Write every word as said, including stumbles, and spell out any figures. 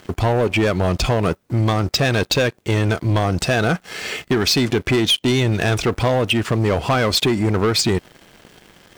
Anthropology at Montana, Montana Tech in Montana. He received a P H D in anthropology from the Ohio State University